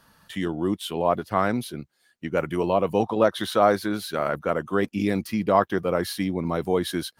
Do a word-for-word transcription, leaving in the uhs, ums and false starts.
to your roots a lot of times, and you've got to do a lot of vocal exercises. Uh, I've got a great E N T doctor that I see when my voice is